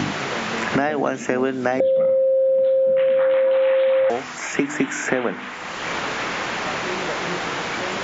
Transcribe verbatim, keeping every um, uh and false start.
nine one seven nine six six seven.